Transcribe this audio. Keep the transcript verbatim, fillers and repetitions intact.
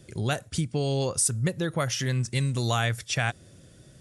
let people submit their questions in the live chat.